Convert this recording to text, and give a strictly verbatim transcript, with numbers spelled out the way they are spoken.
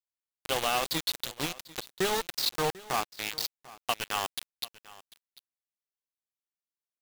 It allows you to delete, fill, and scroll properties of an object.